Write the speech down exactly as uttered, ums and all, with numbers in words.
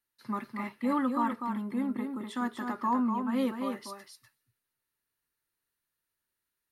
marke, jõulukaarte ning ümbrikuid soetada ka Omniva e-poest.